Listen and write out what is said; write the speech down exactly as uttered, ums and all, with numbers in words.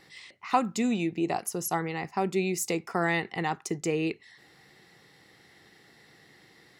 How do you be that Swiss Army knife? How do you stay current and up to date?